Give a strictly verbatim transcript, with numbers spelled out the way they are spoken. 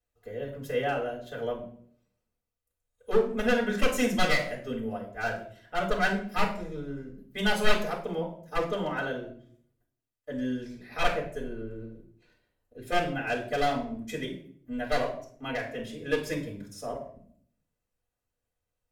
اوكي لكم سيارة شغلة مثلا بالكاتسينز ما قاعد يحدوني وايد عادي. انا طبعا حاط في ناس وايد تحطموا تحطموا على الحركة الفن مع الكلام كذي انه غلط ما قاعد تمشي الليب سينكينج باختصار.